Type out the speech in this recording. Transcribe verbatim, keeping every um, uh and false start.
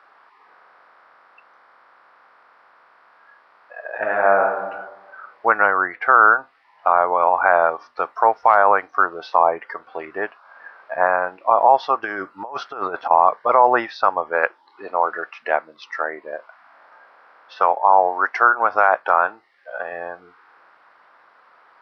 And when I return, I will have the profiling for the side completed, and I'll also do most of the top, but I'll leave some of it in order to demonstrate it. So I'll return with that done, and